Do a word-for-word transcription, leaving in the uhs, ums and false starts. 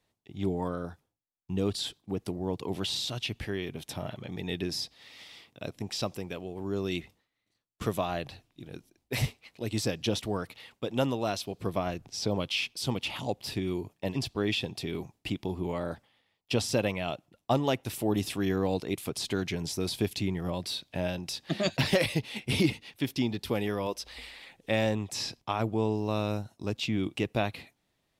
your notes with the world over such a period of time. I mean, it is, I think, something that will really provide, you know, like you said, just work, but nonetheless will provide so much, so much help to and inspiration to people who are just setting out. Unlike the forty-three-year-old eight-foot sturgeons, those fifteen-year-olds and fifteen to twenty-year-olds. And I will uh, let you get back